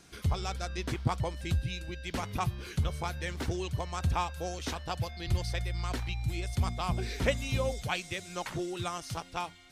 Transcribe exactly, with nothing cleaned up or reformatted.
A lot of the tipper come fi deal with the batter. Enough of them fool come a talk about shatter, but me no say them a big waste matter. Anyhow, why them no cool and satter?